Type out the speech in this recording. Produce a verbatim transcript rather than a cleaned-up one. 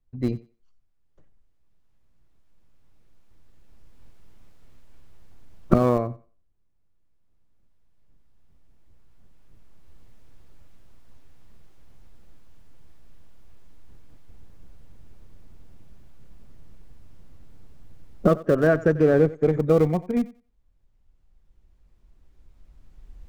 دي. اه. اكتر لاعب سجل اهداف في تاريخ الدوري المصري.